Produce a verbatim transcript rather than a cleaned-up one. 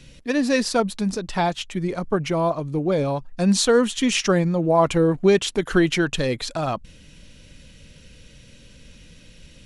It is a substance attached to the upper jaw of the whale and serves to strain the water which the creature takes up.